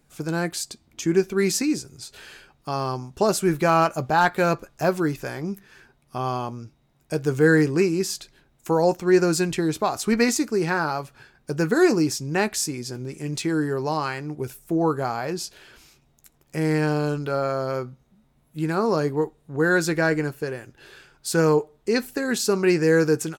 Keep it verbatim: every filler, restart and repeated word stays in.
for the next two to three seasons. Um, plus, we've got a backup everything, um, at the very least, for all three of those interior spots. We basically have, at the very least, next season, the interior line with four guys. And, uh, you know, like, wh- where is a guy going to fit in? So if there's somebody there that's an